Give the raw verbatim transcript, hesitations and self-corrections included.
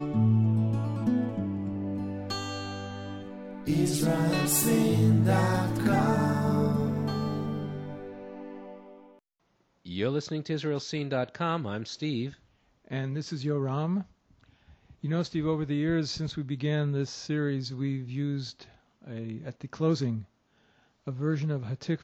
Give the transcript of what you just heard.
Israel Sin dot com. You're listening to Israel Sin dot com. I'm Steve. And this is Yoram. You know, Steve, over the years since we began this series, we've used, a at the closing, a version of Hatikva